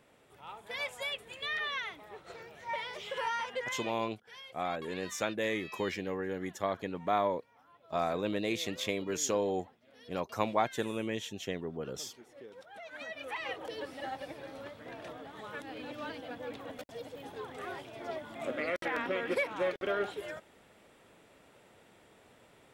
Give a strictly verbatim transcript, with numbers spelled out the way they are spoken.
Watch along. Uh, and then Sunday, of course, you know, we're going to be talking about uh, Elimination Chamber. So, you know, come watch an Elimination Chamber with us.